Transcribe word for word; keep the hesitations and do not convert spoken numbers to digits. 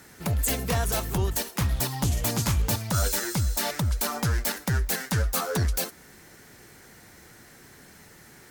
тебя зовут.